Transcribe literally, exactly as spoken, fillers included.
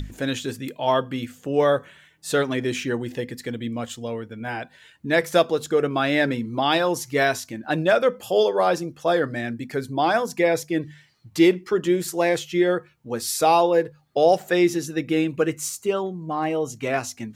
Finished as the R B four. Certainly this year, we think it's going to be much lower than that. Next up, let's go to Miami. Myles Gaskin, another polarizing player, man, because Myles Gaskin did produce last year, was solid, all phases of the game, but it's still Myles Gaskin.